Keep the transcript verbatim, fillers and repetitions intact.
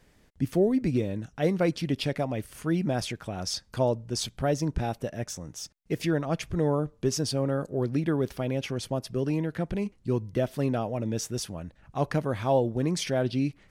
Before we begin, I invite you to check out my free masterclass called The Surprising Path to Excellence. If you're an entrepreneur, business owner, or leader with financial responsibility in your company, you'll definitely not want to miss this one. I'll cover how a winning strategy